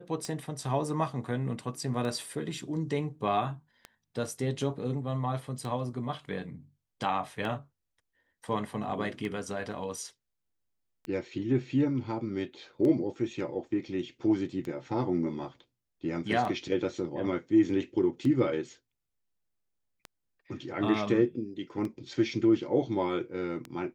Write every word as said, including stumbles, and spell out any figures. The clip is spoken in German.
Prozent von zu Hause machen können und trotzdem war das völlig undenkbar, dass der Job irgendwann mal von zu Hause gemacht werden darf, ja, von, von Arbeitgeberseite aus. Ja, viele Firmen haben mit Homeoffice ja auch wirklich positive Erfahrungen gemacht. Die haben Ja, festgestellt, dass das auf ja. einmal wesentlich produktiver ist. Und die Ähm, Angestellten, die konnten zwischendurch auch mal, äh, mal